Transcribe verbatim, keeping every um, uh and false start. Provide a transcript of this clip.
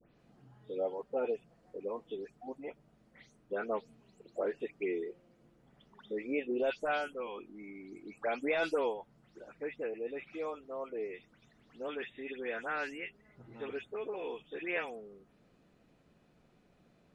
se va a votar el once de junio, ya no, parece que seguir dilatando y, y cambiando la fecha de la elección no le no le sirve a nadie, y sobre todo sería un